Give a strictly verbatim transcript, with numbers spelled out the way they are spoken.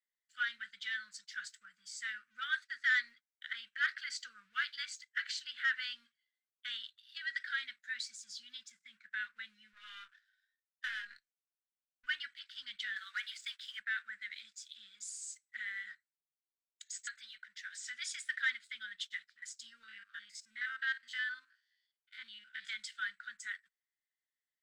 find whether journals are trustworthy. So rather than a blacklist or a whitelist, actually having a, here are the kind of processes you need to think about when you are, um, when you're picking a journal, when you're thinking about whether it is uh, something you can trust. So this is the kind of thing on a checklist. Do you or your colleagues know about the journal? Can you identify and contact